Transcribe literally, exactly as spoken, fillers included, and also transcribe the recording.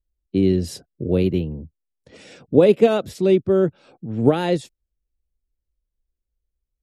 is waiting. Wake up, sleeper. Rise